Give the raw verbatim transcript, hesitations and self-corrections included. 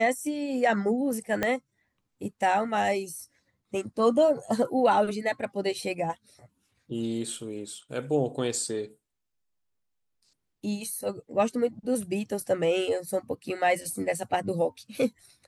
conhece a música, né? E tal, mas tem todo o auge, né, para poder chegar. Isso, isso. É bom conhecer. E isso, eu gosto muito dos Beatles também. Eu sou um pouquinho mais assim dessa parte do rock.